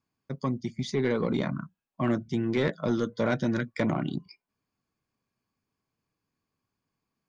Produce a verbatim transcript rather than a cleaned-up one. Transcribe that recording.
Pontifícia Gregoriana, on obtingué el doctorat en dret canònic.